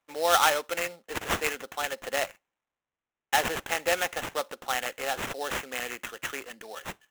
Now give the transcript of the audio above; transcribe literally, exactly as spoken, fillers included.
more eye-opening is the state of the planet today. As this pandemic has swept the planet, it has forced humanity to retreat indoors.